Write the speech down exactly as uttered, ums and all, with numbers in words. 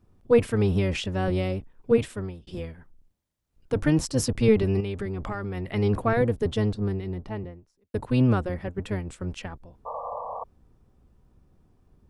Wait for me here, Chevalier. Wait for me here." The prince disappeared in the neighboring apartment and inquired of the gentleman in attendance if the Queen Mother had returned from chapel.